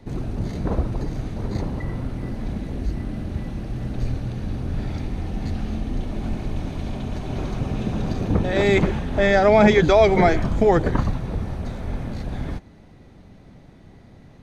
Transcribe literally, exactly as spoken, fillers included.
Hey, hey, I don't want to hit your dog with my fork.